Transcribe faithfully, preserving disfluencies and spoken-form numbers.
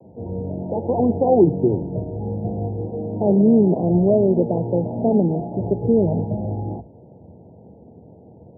That's how it's always been. I mean, I'm worried about those feminists disappearing.